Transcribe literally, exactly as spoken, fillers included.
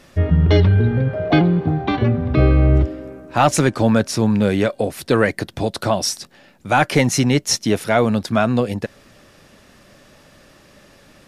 Herzlich willkommen zum neuen Off the Record Podcast. Wer kennt sie nicht, die Frauen und Männer in der